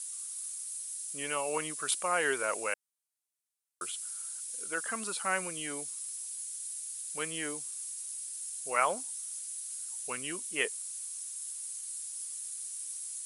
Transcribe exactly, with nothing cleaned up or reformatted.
You know, when you perspire that way, there comes a time when you, when you, well, when you it.